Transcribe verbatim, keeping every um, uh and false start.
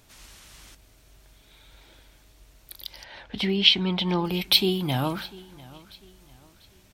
Rydw i eisiau mynd yn ôl i'r tŷ nawr.